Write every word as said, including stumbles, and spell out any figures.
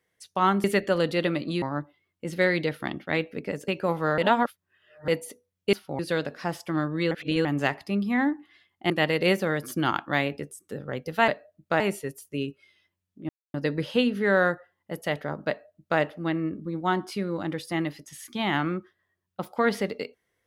Sponsor, is it the legitimate user, is very different, right? Because take over it's it's for the user, the customer really transacting here, and that it is or it's not, right? It's the right device, it's the you know the behavior, et cetera. But but when we want to understand if it's a scam, of course it